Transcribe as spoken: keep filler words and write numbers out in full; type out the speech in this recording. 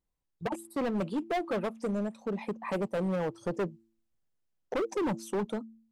بس لما جيت بقى وجربت ان انا ادخل ح- حاجة تانية واتخطب، كنت مبسوطة.